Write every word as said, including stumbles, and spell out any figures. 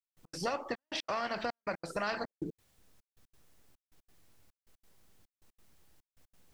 بالظبط ماشي، اه انا فاهمك بس انا عايزك